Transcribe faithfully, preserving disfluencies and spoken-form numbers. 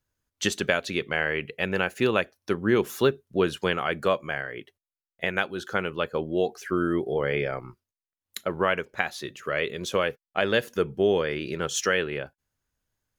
just about to get married. And then I feel like the real flip was when I got married. And that was kind of like a walkthrough or a um a rite of passage, right? And so I, I left the boy in Australia